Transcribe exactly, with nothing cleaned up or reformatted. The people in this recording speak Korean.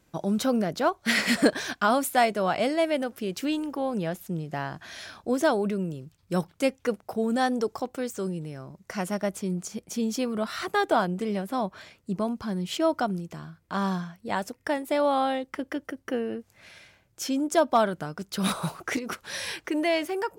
어, 엄청나죠? 아웃사이더와 엘레메노피의 주인공이었습니다. 오사오육 님, 역대급 고난도 커플송이네요. 가사가 진, 진심으로 하나도 안 들려서 이번 판은 쉬어갑니다. 아, 야속한 세월, 크크크크. 진짜 빠르다, 그쵸? 그리고 근데 생각보다